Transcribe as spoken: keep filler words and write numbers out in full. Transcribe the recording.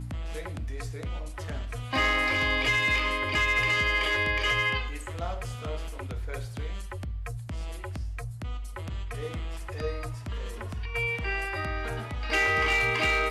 playing this thing on tenth. E flat starts from the first string. Six, eight, eight, eight.